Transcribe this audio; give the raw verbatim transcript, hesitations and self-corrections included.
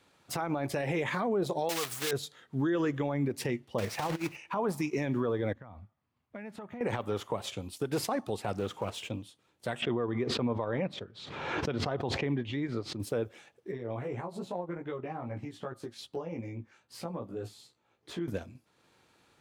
timeline say, hey, how is all of this really going to take place? How, the, how is the end really going to come? And it's okay to have those questions. The disciples had those questions. It's actually where we get some of our answers. The disciples came to Jesus and said, you know, hey, how's this all going to go down? And he starts explaining some of this to them.